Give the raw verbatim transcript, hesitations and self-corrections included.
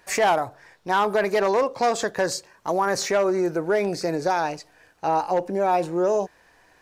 shadow. Now I'm going to get a little closer because I want to show you the rings in his eyes. Uh, open your eyes real.